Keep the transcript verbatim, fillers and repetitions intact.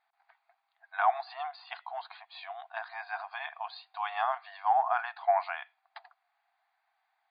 La onzième circonscription est réservée aux citoyens vivant à l'étranger.